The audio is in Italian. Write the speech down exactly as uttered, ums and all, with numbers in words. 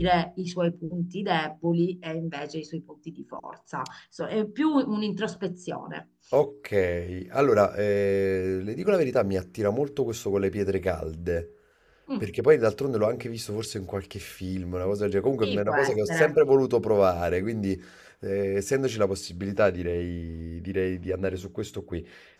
i suoi punti deboli e invece i suoi punti di forza. So, è più un'introspezione. Ok, allora, eh, le dico la verità, mi attira molto questo con le pietre calde, Mm, perché poi d'altronde l'ho anche visto forse in qualche film, una cosa del genere. Comunque è sì, una può cosa che ho essere. sempre voluto provare, quindi eh, essendoci la possibilità direi, direi di andare su questo qui.